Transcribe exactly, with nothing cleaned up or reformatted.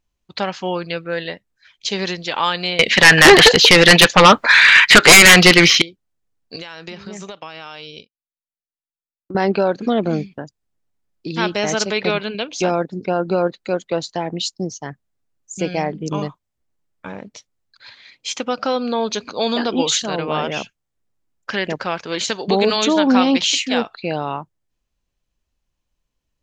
Bu tarafa oynuyor böyle. Çevirince ani frenlerde işte çevirince falan. Çok eğlenceli bir şey. Yani bir hızı da bayağı iyi. Ben gördüm arabanızı. Ha, İyi beyaz arabayı gerçekten. gördün değil mi sen? Gördüm gör, gördük gör göstermiştin sen size Hmm, geldiğimde. oh, evet. İşte bakalım ne olacak. Onun Ya da borçları inşallah ya. var. Kredi Ya kartı var. İşte bu- bugün o borcu yüzden olmayan kavga ettik kişi ya. yok ya.